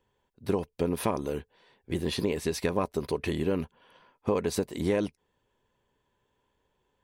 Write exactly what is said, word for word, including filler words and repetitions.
Droppen faller vid den kinesiska vattentortyren hördes ett hjälp